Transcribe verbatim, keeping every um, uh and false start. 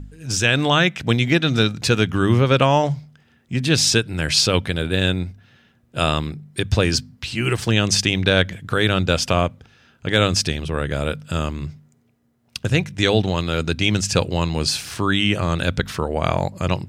Zen-like. When you get into to the groove of it all, you're just sitting there soaking it in. Um, it plays beautifully on Steam Deck, great on desktop. I got it on Steam's where I got it. Um, I think the old one, uh, the Demon's Tilt one, was free on Epic for a while. I don't